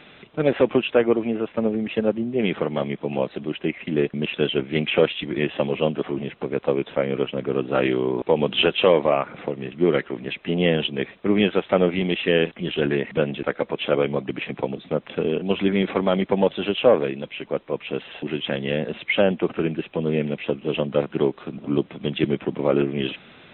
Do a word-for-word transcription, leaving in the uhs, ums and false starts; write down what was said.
Natomiast oprócz tego również zastanowimy się nad innymi formami pomocy, bo już w tej chwili myślę, że w większości samorządów, również powiatowych, trwają różnego rodzaju pomoc rzeczowa w formie zbiórek, również pieniężnych. Również zastanowimy się, jeżeli będzie taka potrzeba i moglibyśmy pomóc nad możliwymi formami pomocy rzeczowej, na przykład poprzez użyczenie sprzętu, którym dysponujemy na przykład w zarządach dróg, lub będziemy próbowali również